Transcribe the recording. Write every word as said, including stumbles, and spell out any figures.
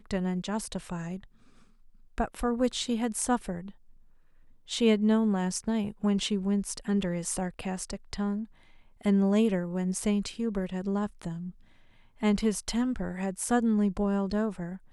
and unjustified, but for which she had suffered. She had known last night when she winced under his sarcastic tongue, and later when Saint Hubert had left them, and his temper had suddenly boiled over,